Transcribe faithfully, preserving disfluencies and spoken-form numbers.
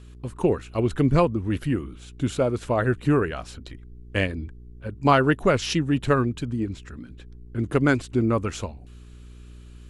Of course, I was compelled to refuse to satisfy her curiosity, and at my request she returned to the instrument and commenced another song.